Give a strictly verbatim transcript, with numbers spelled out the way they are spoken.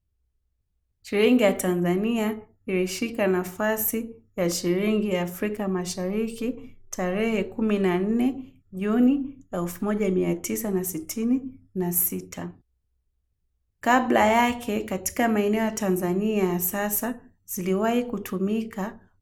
Shilingi ya Tanzania ilishika nafasi ya shilingi ya Afrika Mashariki tarehe kumi na nne Juni elfu moja mia tisa na sitini na sita. Kabla yake katika maeneo ya Tanzania ya sasa ziliwahi kutumika